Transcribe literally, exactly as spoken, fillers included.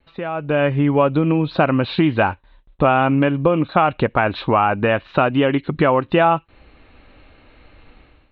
اسیا د هیوادونو سرمشریزه په ملبورن ښار کې پیل شوه د اقتصادي اړیکو پیاوړتیا